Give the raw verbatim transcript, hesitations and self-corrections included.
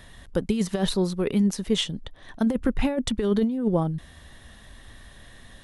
But these vessels were insufficient, and they prepared to build a new one.